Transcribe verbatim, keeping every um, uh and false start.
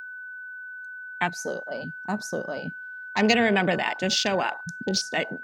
Absolutely. Absolutely. I'm going to remember that. Just show up. Just I,